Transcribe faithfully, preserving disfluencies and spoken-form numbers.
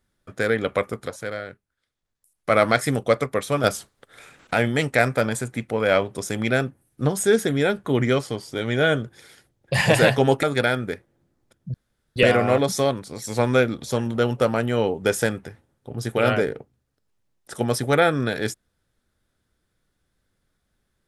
delantera y la parte trasera para máximo cuatro personas. A mí me encantan ese tipo de autos. Se miran, no sé, se miran curiosos, se miran, o sea, como que es grande, pero no Ya, lo son. o sea, Son de, son de un tamaño decente, como si fueran claro. de, como si fueran